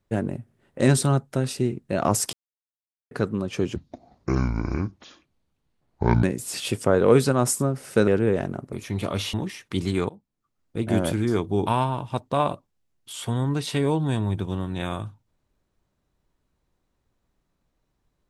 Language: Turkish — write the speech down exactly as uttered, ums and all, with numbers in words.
Yani en son hatta şey e, asker kadınla çocuk Evet. Hani ne şifayla. O yüzden aslında feda yarıyor yani adam. Çünkü aşımış biliyor ve Evet. götürüyor bu. Aa, hatta sonunda şey olmuyor muydu bunun ya?